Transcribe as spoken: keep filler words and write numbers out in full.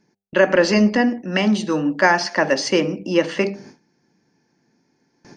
Representen menys d'un cas cada cent i afecten